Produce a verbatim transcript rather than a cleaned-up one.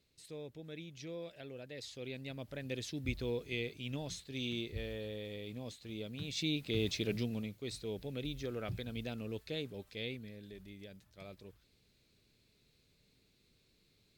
Questo pomeriggio, allora adesso riandiamo a prendere subito eh, i, nostri, eh, i nostri amici che ci raggiungono in questo pomeriggio. Allora appena mi danno l'ok, ok, tra l'altro